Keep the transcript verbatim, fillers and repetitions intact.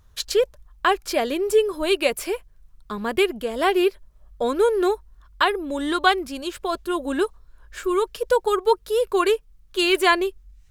নিশ্চিত আর চ্যালেঞ্জিং হয়ে গেছে আমাদের গ্যালারির অনন্য আর মূল্যবান জিনিসপত্রগুলো সুরক্ষিত করব কী করে কে জানে!